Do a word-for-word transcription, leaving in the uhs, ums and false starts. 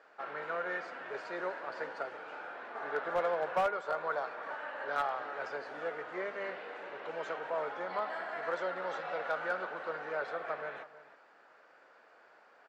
A menores de cero a seis años. Y lo estoy hablando con Pablo, sabemos la, la, la sensibilidad que tiene, cómo se ha ocupado el tema, y por eso venimos intercambiando justo en el día de ayer también.